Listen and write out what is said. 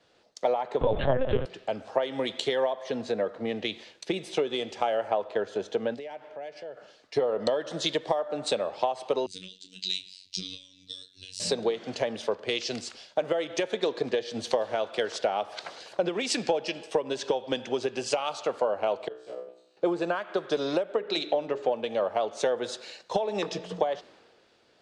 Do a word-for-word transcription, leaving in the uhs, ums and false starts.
A lack of alternative and primary care options in our community feeds through the entire healthcare system, and they add pressure to our emergency departments and our hospitals, and ultimately to longer lists and waiting times for patients and very difficult conditions for our healthcare staff. And the recent budget from this government was a disaster for our healthcare service. It was an act of deliberately underfunding our health service, calling into question